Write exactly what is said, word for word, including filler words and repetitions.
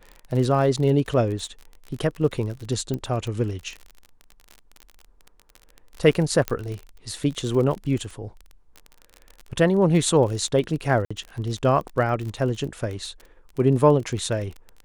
and his eyes nearly closed, he kept looking at the distant Tartar village. Taken separately, his features were not beautiful, but anyone who saw his stately carriage and his dark-browed, intelligent face would involuntarily say,